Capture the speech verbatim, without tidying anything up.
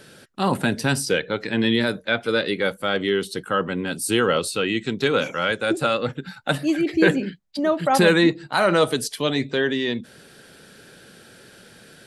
Oh, fantastic. Okay. And then you had, after that, you got five years to carbon net zero. So you can do it, right? That's how. Easy peasy. No problem. I don't know if it's twenty thirty and